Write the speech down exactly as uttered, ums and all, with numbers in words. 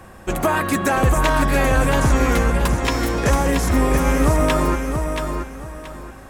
Покидает знак, и я газую, я рискую.